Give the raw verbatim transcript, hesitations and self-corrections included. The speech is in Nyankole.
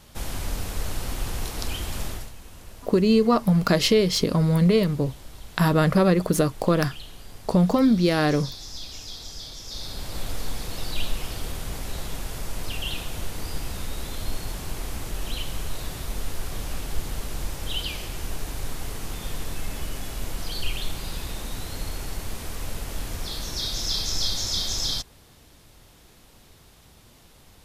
Kuriibwa omu kasheeshe omu ndembo abantu abarikuza kukora konka omu byaro